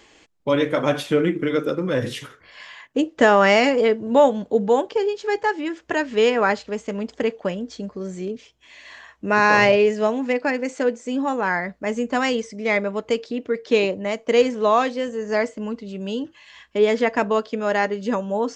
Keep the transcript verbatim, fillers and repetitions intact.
Pode acabar tirando o emprego até do médico. Então, é, é- bom, o bom é que a gente vai estar vivo para ver, eu acho que vai ser muito frequente, inclusive. Que bom. Mas vamos ver qual vai ser o desenrolar. Mas então é isso, Guilherme, eu vou ter que ir porque, né, três lojas exercem muito de mim. E aí já acabou aqui meu horário de almoço.